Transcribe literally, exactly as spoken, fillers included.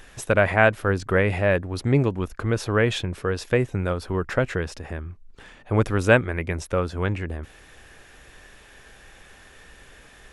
that I had for his grey head was mingled with commiseration for his faith in those who were treacherous to him, and with resentment against those who injured him.